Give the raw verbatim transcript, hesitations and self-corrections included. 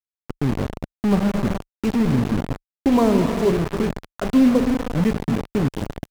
ꯃꯍꯥꯛꯅ ꯏꯔꯣꯏꯅꯤꯡꯗꯨꯅ ꯍꯨꯃꯥꯡ ꯄꯣꯔꯛꯄ ꯑꯗꯨꯃꯛ ꯂꯤꯠꯇꯨꯅ ꯇꯨꯝꯈꯤ꯫